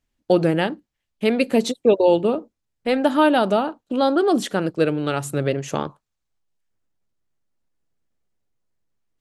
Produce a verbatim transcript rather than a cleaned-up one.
o dönem. Hem bir kaçış yolu oldu hem de hala da kullandığım alışkanlıklarım bunlar aslında benim şu an.